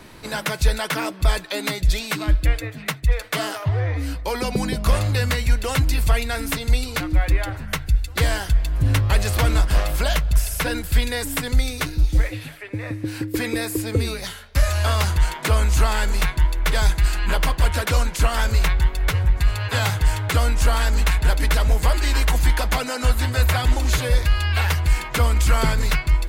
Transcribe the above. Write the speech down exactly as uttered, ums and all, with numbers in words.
In a catch and a car, bad energy. Bad energy yeah. All money come me, you don't finance me. Yeah. I just wanna flex and finesse me. Finesse me. Uh, don't try me. Yeah. Na papata don't try me. Yeah. Don't try me. Na pita muvambiri kufika pano no zimbe za mushe. Don't try me.